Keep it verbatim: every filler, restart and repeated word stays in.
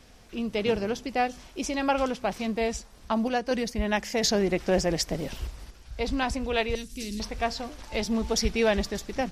interior del hospital y, sin embargo, los pacientes ambulatorios tienen acceso directo desde el exterior. Es una singularidad que en este caso es muy positiva en este hospital.